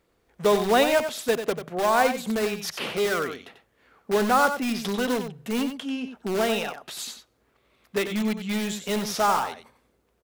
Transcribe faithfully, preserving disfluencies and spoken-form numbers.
The lamps that the bridesmaids carried were not these little dinky lamps that you would use inside.